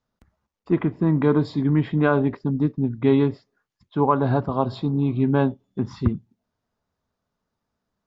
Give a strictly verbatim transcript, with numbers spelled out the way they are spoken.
Tikkelt taneggarut segmi cniɣ deg temdint n Bgayet tettuɣal ahat ɣer sin yigman d sin.